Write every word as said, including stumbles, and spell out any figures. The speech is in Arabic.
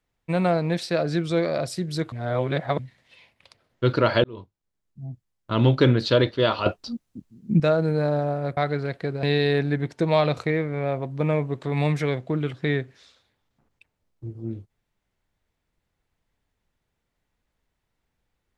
ان انا نفسي اسيب زي... اسيب ذكرى او ليه حاجة. فكرة حلوة. أنا ممكن نتشارك فيها حتى. ده, ده حاجة زي كده، إيه اللي بيجتمعوا على خير ربنا ما بيكرمهمش غير كل الخير. مم.